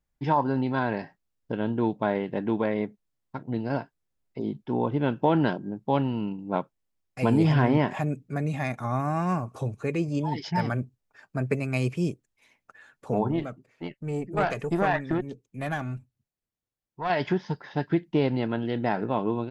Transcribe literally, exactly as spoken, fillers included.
ชอบเรื่องนี้มากเลยตอนนั้นดูไปแต่ดูไปพักหนึ่งแล้วล่ะไอตัวที่มันปล้นอ่ะมันปล้นแบบไอ้มันนี่ฮันไฮอ่ะฮันมันนี่ไฮอ๋อผมเคยได้ยินใช่ใช่แต่มันมันเป็นยังไงพี่ผมโอ้นี่แบบนี่มีพี่ว่ามีแต่ทุกคนพี่ว่าชุดแนะนว่าไอชุดสควิดเกมเนี่ยมันเรียนแบบหรือเปล่ารู้มัน